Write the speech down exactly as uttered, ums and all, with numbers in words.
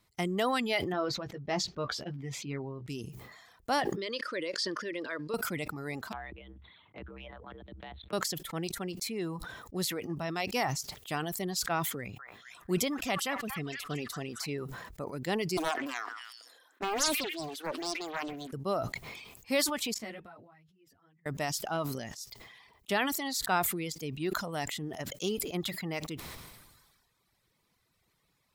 and no one yet knows what the best books of this year will be. But many critics, including our book critic Maureen Corrigan, agree that one of the best books of twenty twenty-two was written by my guest, Jonathan Escoffery. We didn't catch up with him in twenty twenty-two, but we're going to do that now. Maureen's review is what made me want to read the book. Here's what she said about why he's on her best of list. Jonathan Escoffery's debut collection of eight interconnected